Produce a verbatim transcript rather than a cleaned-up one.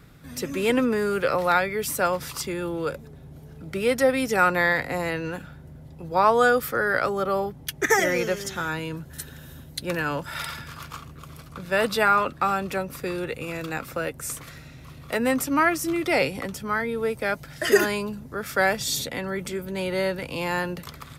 to be in a mood, allow yourself to be a Debbie Downer and wallow for a little period of time, you know, veg out on junk food and Netflix. And then tomorrow's a new day, and tomorrow you wake up feeling refreshed and rejuvenated and